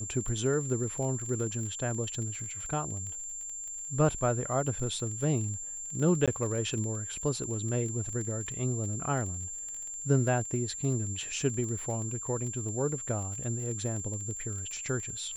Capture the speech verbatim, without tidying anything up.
to preserve the reformed religion established in the Church of Scotland. But by the artifice of Vane, no declaration more explicit was made with regard to England and Ireland than that these kingdoms should be reformed according to the Word of God and the example of the purest churches.